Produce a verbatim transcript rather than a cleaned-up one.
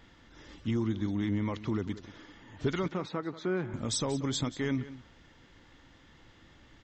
იურიდიული მიმართულებით. ვეტერანთა საკითხზე საუბრისაკენ